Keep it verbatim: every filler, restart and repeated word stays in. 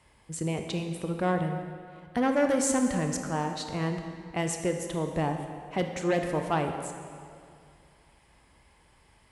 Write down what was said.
was in Aunt Jane's little garden, and although they sometimes clashed and, as Fitz told Beth, had dreadful fights,